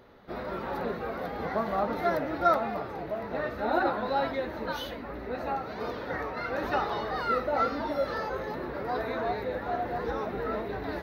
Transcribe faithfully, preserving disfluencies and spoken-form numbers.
Kolay gelsin. Beşa. Beşa.